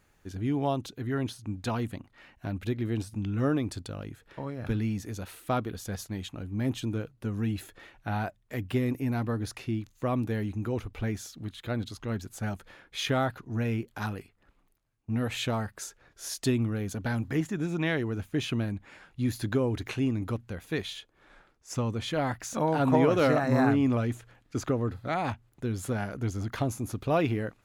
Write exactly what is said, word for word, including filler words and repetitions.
If you want, if you're interested in diving, and particularly if you're interested in learning to dive, oh, yeah. Belize is a fabulous destination. I've mentioned the, the reef. Uh, again, in Ambergris Caye, from there you can go to a place which kind of describes itself, Shark Ray Alley. Nurse sharks, stingrays abound. Basically, this is an area where the fishermen used to go to clean and gut their fish. So the sharks oh, and course. the other yeah, marine yeah. life discovered, ah, there's uh, there's a constant supply here.